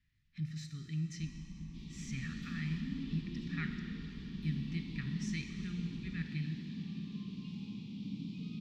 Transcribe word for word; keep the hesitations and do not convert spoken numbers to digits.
Han forstod ingenting. Særegen ægtepagt. Jamen, den gamle sag kunne da umuligt være gældende.